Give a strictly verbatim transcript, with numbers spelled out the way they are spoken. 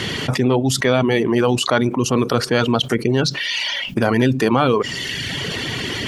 haciendo búsqueda me, me he ido a buscar incluso en otras ciudades más pequeñas, y también el tema